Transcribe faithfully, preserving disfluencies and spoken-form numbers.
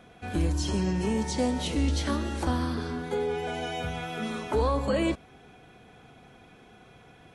也请你剪去长发，我会